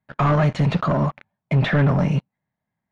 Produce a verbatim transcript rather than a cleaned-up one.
all identical internally.